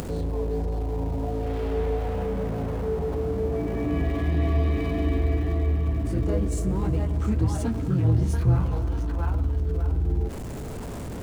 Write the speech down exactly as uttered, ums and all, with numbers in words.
Ce talisman avec plus de cinq mille ans d'histoire